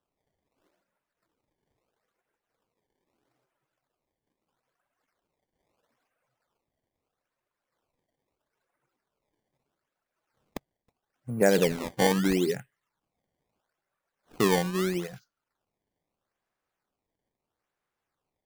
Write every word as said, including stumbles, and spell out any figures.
Ya le tengo envidia. Sí, envidia.